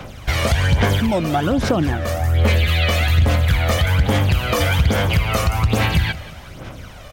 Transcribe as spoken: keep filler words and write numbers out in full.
Montmeló sona.